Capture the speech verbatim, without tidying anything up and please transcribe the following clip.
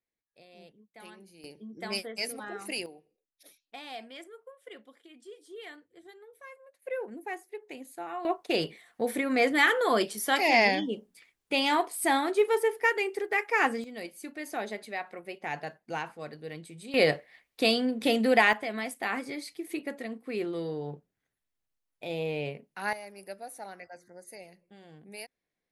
É, então, Entendi. então, Mesmo com pessoal. frio. É, mesmo com frio, porque de dia já não faz muito frio, não faz frio, tem sol, ok. O frio mesmo é à noite, só que É. aí tem a opção de você ficar dentro da casa de noite. Se o pessoal já tiver aproveitado a- lá fora durante o dia, quem, quem durar até mais tarde, acho que fica tranquilo. É, Ai, amiga, posso falar um negócio pra você? hum, Mesmo